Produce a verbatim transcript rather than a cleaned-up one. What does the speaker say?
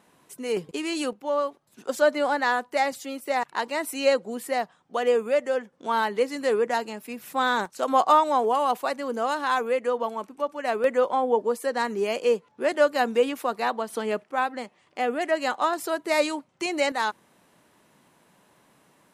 snake. Even you put something on a text string, say, I can see a goose, say, but the radio, when listen to the radio, I can feel fine. Some of all one war fighting with no hard radio, but when people put a radio on, will go sit down there. Eh, radio can make you forget what's on your problem, and radio can also tell you things that